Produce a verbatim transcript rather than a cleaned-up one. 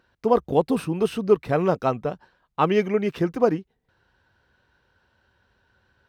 তোমার কত সুন্দর সুন্দর খেলনা, কান্তা। আমি এগুলো নিয়ে খেলতে পারি?